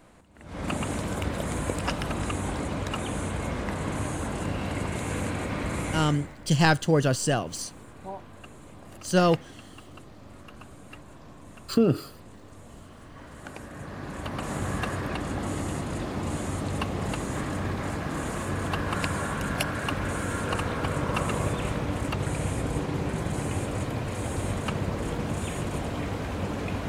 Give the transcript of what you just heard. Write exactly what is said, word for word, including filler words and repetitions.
Um, to have towards ourselves. So, hmm.